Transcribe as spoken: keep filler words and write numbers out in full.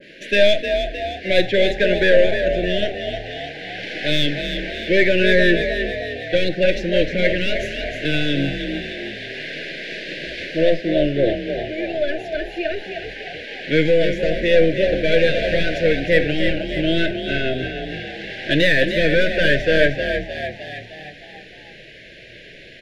Step, my choice gonna be alright tonight. Um, we're gonna go and collect some more coconuts. Um, what else do we want to do? Move all our stuff here. Move all our stuff here. We'll put the boat out the front so we can keep an eye on it tonight. Um, and yeah, it's my birthday, so